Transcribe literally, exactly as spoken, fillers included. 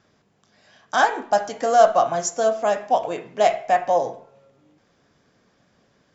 I'm particular about my Stir Fry Pork with Black Pepper